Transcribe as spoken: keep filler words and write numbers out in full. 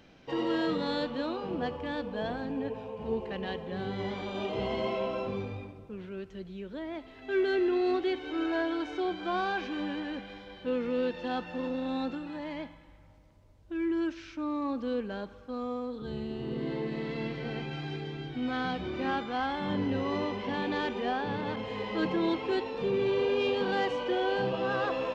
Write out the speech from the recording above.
Tu verras dans ma cabane au Canada. Je te dirai le nom des fleurs sauvages, je t'apprendrai le chant de la forêt. Ma cabane au Canada, tant que tu resteras